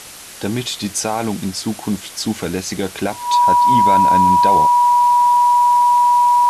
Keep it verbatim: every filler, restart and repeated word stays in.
Damit die Zahlung in Zukunft zuverlässiger klappt, hat Iwan einen Dauer